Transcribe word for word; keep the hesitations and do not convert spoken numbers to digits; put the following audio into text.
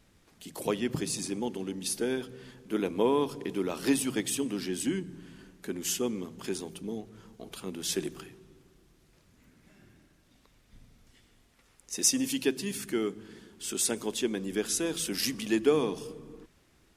qui croyaient précisément dans le mystère de la mort et de la résurrection de Jésus que nous sommes présentement en train de célébrer. C'est significatif que ce cinquantième anniversaire, ce jubilé d'or,